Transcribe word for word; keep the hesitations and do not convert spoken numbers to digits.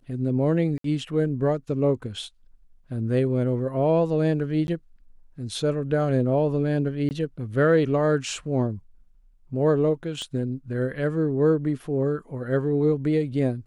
In the morning the east wind brought the locusts, and they went over all the land of Egypt, and settled down in all the land of Egypt a very large swarm, more locusts than there ever were before or ever will be again.